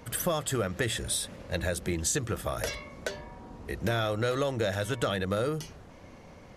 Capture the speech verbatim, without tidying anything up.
Far too ambitious and has been simplified. It now no longer has a dynamo,